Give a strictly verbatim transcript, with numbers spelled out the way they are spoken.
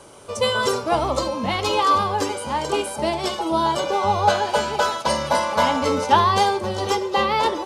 To and fro, many hours had he spent while a boy, and in childhood and manhood